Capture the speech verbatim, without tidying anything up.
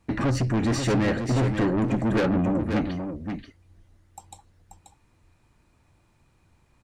les principaux gestionnaires électoraux du gouvernement Whig.